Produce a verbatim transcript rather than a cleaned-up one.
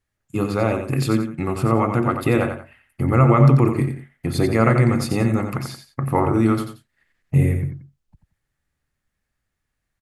Y o sea, eso no se lo aguanta cualquiera. Yo me lo aguanto porque yo sé que ahora que me asciendan, pues, por favor de Dios, eh,